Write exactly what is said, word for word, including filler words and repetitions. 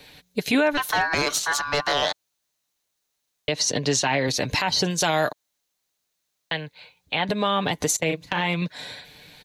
If you ever think gifts and desires and passions are and and a mom at the same time,